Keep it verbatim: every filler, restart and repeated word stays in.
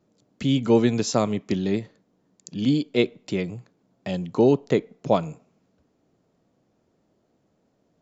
P Govindasamy Pillai, Lee Ek Tieng and Goh Teck Phuan.